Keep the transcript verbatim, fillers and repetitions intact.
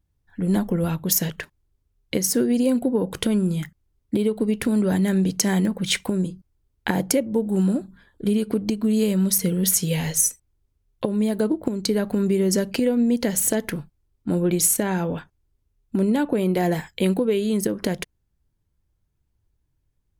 Lunaku lwakusatu. Essuubi ly'enkuba okutonnya liri ku bitundu ana mu bitaano ku kikumi, ate ebbugumu liri ku diguli emu Celsius. Omuyaga gukuntira ku mbiro za kilomita ssatu mu buli ssaawa. Mu nnaku endala enkuba eyinza obutatu